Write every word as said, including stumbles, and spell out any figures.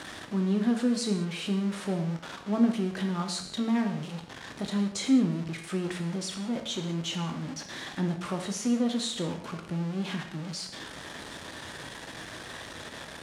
When you have resumed human form, one of you can ask to marry me, that I too may be freed from this wretched enchantment, and the prophecy that a stork would bring me happiness